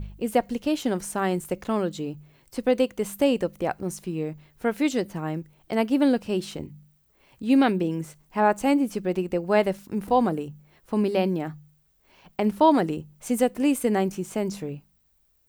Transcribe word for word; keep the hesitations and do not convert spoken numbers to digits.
is the application of science technology to predict the state of the atmosphere for a future time and a given location. Human beings have attempted to predict the weather f- informally for millennia, and formally since at least the nineteenth century.